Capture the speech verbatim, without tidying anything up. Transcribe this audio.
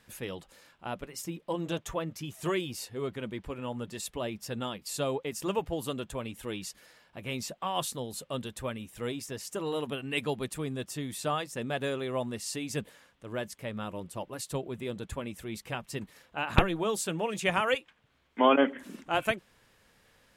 field. Uh, but it's the under twenty-threes who are going to be putting on the display tonight. So it's Liverpool's under twenty-threes against Arsenal's under twenty-threes. There's still a little bit of niggle between the two sides. They met earlier on this season. The Reds came out on top. Let's talk with the under twenty-threes captain, uh, Harry Wilson. Morning to you, Harry. Morning. Uh, thank